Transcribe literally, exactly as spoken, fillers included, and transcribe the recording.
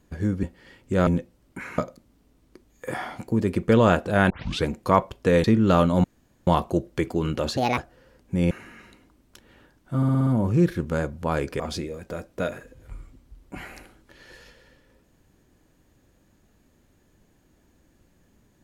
hyvin. Ja kuitenkin pelaajat äänestävät sen kapteen, sillä on oma kuppikunta siellä. Niin on hirveän vaikea asioita, että